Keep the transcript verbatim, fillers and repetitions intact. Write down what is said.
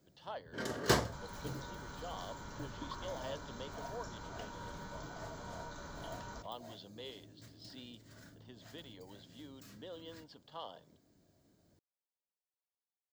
Retired, but couldn't keep a job because she still had to make a mortgage payment. Bond was amazed to see that his video was viewed millions of times.